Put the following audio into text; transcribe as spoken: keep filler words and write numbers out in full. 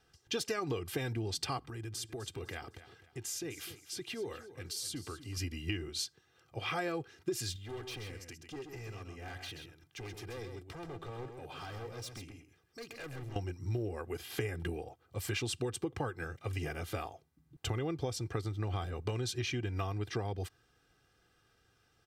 Just download FanDuel's top-rated sportsbook app. It's safe, secure, and super easy to use. Ohio, this is your chance to get in on the action. Join today with promo code Ohio S B. Make every moment more with FanDuel, official sportsbook partner of the N F L. twenty-one plus and present in Ohio. Bonus issued and non-withdrawable.